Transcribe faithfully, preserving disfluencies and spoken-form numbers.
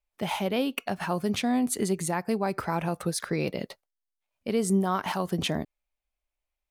The headache of health insurance is exactly why CrowdHealth was created. It is not health insurance.